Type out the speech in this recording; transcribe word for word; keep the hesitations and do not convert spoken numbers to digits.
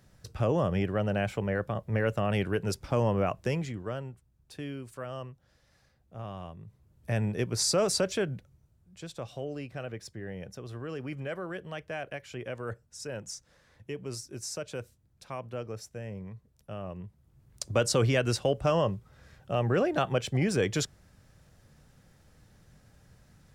poem. He'd run the Nashville Marathon. He had written this poem about things you run to from, um, and it was so such a just a holy kind of experience. It was really we've never written like that actually ever since. It was it's such a Tom Douglas thing. Um, but so he had this whole poem, um, really not much music, just